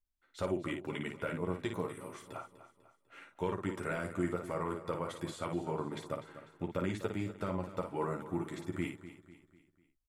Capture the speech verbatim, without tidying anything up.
Savupiippu nimittäin odotti korjausta. Korpit rääkyivät varoittavasti savuhormista, mutta niistä piittaamatta Warren kurkisti piippiin.